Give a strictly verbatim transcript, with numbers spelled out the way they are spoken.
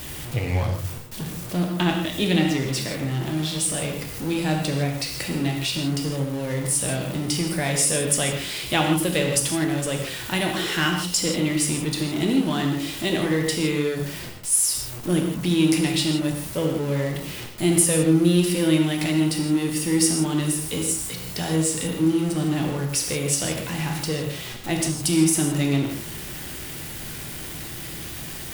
Yeah. Uh, even as you were describing that, I was just like, we have direct connection to the Lord, so, and to Christ. So it's like, yeah, once the veil was torn, I was like, I don't have to intercede between anyone in order to like be in connection with the Lord. And so me feeling like I need to move through someone is, is it does, it leans on that workspace. Like I have to, I have to do something. And